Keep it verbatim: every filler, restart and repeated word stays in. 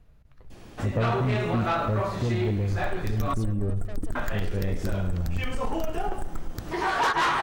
Now again, what about the prostitute? Is that with his class? Okay, so she was a whore.